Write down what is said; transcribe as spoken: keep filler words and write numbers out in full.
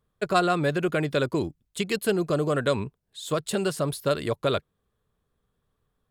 రకాల మెదడు కణితులకు చికిత్సను కనుగొనడం స్వచ్ఛంద సంస్థ యొక్క లక్ష్యం.